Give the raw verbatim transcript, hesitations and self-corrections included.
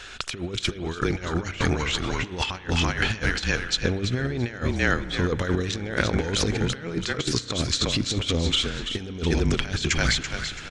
through which they were now rushing, rushing a little higher, higher heads, heads, and was very narrow, narrow, so that by raising their elbows, they could barely touch the sides to keep themselves in the middle of the passage.